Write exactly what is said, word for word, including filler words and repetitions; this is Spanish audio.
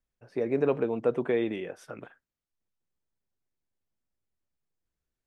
Si alguien te lo pregunta, ¿tú qué dirías, Sandra?